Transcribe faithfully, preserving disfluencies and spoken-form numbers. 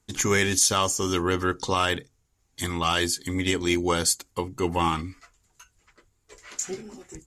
Situated south of the River Clyde and lies immediately west of Govan.